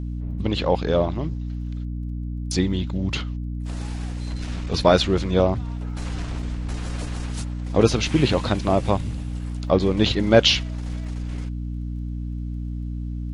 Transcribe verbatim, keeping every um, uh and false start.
Bin ich auch eher, ne? Semi-gut. Das weiß Riven ja. Aber deshalb spiele ich auch keinen Sniper. Also nicht im Match.